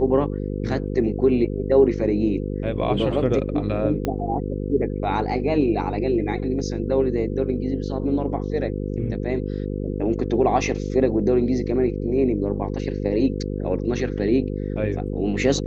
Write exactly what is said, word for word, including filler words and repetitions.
الكبرى، خدت من كل دوري فريقين، هيبقى عشر وضربت فرق على الاقل. اتنين على عشر فرق، فعلى الاقل على الاقل مع ان مثلا الدوري زي الدوري الانجليزي بيصعد منه اربع فرق، انت مم. فاهم؟ انت ممكن تقول عشر فرق والدوري الانجليزي كمان اثنين، يبقى اربعتاشر فريق او اتناشر فريق. ف... ايوه ومش هيصعد